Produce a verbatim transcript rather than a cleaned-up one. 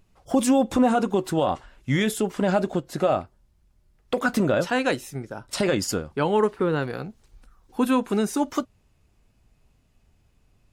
호주 오픈의 하드코트와 유에스 오픈의 하드코트가 똑같은가요? 차이가 있습니다. 차이가 있어요. 영어로 표현하면 호주 오픈은 소프트